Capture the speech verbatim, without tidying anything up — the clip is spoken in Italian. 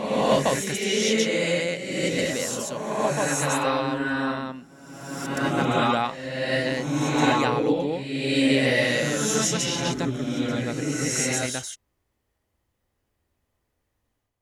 podcast è diverso, podcast è una, una cura, eh, di dialogo, eh, una sua semplicità produttiva, perché comunque se sei da